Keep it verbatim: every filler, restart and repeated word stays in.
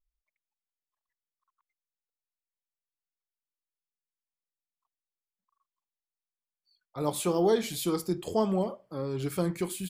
Alors sur Hawaï, je suis resté trois mois. Euh, j'ai fait un cursus